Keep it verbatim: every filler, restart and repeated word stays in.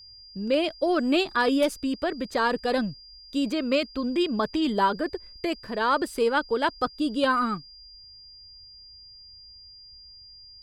में होरनें आईऐस्सपी पर बिचार करङ की जे में तुं'दी मती लागत ते खराब सेवा कोला पक्की गेआ आं।